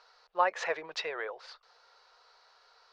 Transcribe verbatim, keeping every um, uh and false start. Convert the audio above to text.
Likes heavy materials.